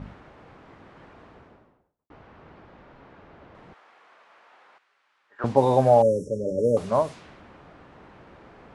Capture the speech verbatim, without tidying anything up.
Es un poco como, como la voz, ¿no?